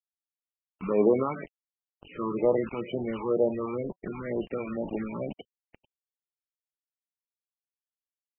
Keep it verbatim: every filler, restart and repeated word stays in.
Daudenak, zaurgarritasun egoeran dauden ume eta emakumeak